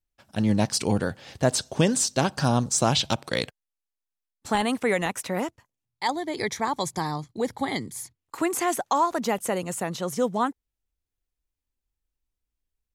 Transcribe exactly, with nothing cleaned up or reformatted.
on your next order. That's quince.com slash upgrade. Planning for your next trip? Elevate your travel style with Quince. Quince has all the jet-setting essentials you'll want.